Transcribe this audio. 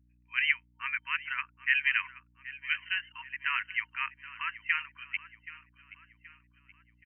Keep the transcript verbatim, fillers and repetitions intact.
మరియు ఆమె పాత్ర Elvira, princess of the dark యొక్క హాస్యానుభూతి.